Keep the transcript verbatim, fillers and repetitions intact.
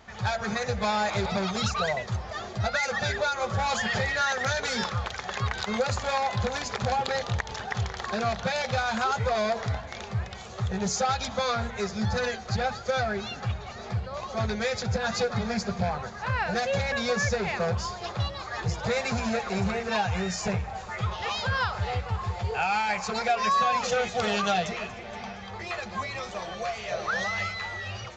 apprehended by a police dog. How about a big round of applause for Canine Remy, the Westlaw Police Department, and our bad guy Hot Dog. And the soggy bun is Lieutenant Jeff Ferry from the Manchester Township Police Department. And that candy is safe, folks. This candy he, he handed out is safe. All right, so we got an exciting show for you tonight.